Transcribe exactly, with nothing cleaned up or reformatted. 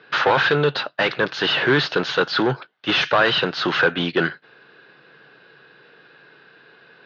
Vorfindet eignet sich höchstens dazu, die Speichen zu verbiegen.